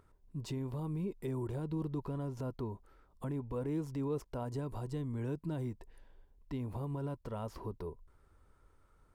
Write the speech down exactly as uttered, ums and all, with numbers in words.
जेव्हा मी एवढ्या दूर दुकानात जातो आणि बरेच दिवस ताज्या भाज्या मिळत नाहीत, तेव्हा मला त्रास होतो.